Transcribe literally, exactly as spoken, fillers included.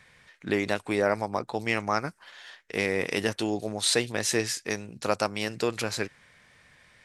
Le vine a cuidar a mamá con mi hermana. Eh, ella estuvo como seis meses en tratamiento entre hacer